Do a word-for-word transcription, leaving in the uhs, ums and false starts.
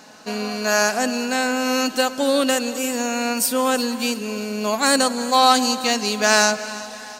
أن لن تقول الإنس والجن على الله كذبا